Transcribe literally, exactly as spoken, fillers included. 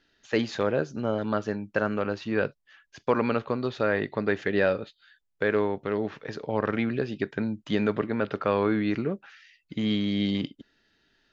seis horas nada más entrando a la ciudad. Es por lo menos cuando hay, cuando hay feriados. Pero, pero uf, es horrible, así que te entiendo porque me ha tocado vivirlo.